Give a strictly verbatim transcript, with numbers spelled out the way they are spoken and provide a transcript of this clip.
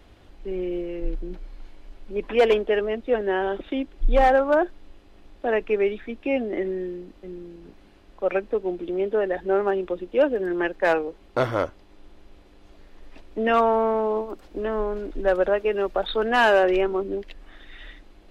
eh, le pida la intervención a A F I P y ARBA para que verifiquen el, el correcto cumplimiento de las normas impositivas en el mercado. Ajá. No, no, la verdad que no pasó nada, digamos, no.